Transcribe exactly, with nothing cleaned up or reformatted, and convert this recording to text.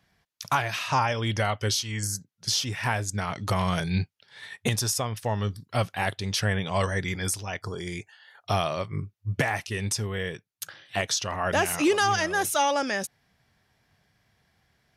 I highly doubt that she's she has not gone into some form of, of acting training already and is likely um, back into it extra hard that's, now. You know, you know, and that's all I'm asking.